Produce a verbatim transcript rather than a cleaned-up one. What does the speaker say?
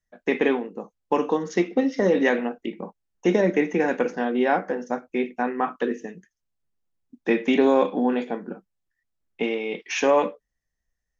Te pregunto, por consecuencia del diagnóstico, ¿qué características de personalidad pensás que están más presentes? Te tiro un ejemplo. Eh, yo